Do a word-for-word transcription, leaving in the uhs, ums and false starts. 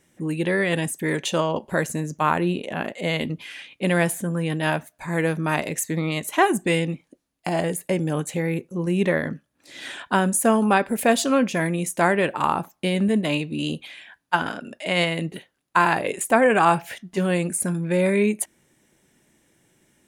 leader in a spiritual person's body. Uh, and interestingly enough, part of my experience has been as a military leader. Um, so my professional journey started off in the Navy, um, and I started off doing some very